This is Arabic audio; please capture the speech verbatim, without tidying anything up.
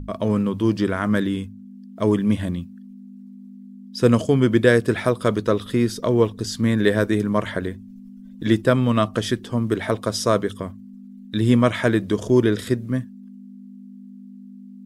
أو النضوج العملي أو المهني. سنقوم ببداية الحلقة بتلخيص أول قسمين لهذه المرحلة اللي تم مناقشتهم بالحلقة السابقة، اللي هي مرحلة دخول الخدمة